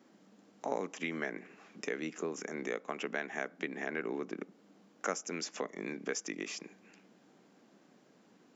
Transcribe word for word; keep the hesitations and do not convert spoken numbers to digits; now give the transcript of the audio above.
All three men, their vehicles and their contraband have been handed over to the customs for investigation.